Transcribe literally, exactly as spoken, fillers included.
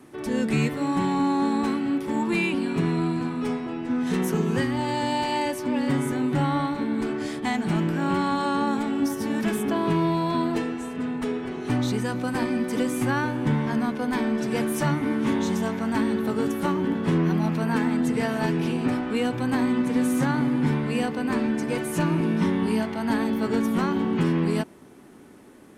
To give on bouillon, so let's resemble and her comes to the stars. She's up all night to the sun, I'm up all night to get sun. She's up all night for good fun, I'm up all night to get lucky. We up all night to the sun, we up all night to get sun. We up all night for good fun.